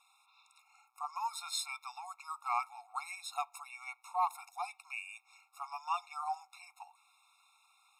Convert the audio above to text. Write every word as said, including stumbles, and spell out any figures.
For Moses said, the Lord your God will raise up for you a prophet like me from among your own people.